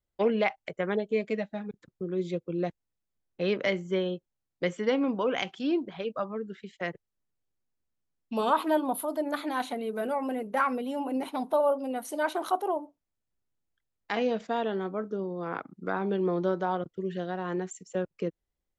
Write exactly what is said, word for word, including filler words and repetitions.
اقول لا، طب انا كده كده فاهمه التكنولوجيا كلها، هيبقى ازاي؟ بس دايما بقول اكيد هيبقى برضو في فرق. ما هو احنا المفروض ان احنا عشان يبقى نوع من الدعم ليهم ان احنا نطور من نفسنا عشان خاطرهم. ايوه فعلا، انا برضو بعمل الموضوع ده على طول وشغاله على نفسي بسبب كده.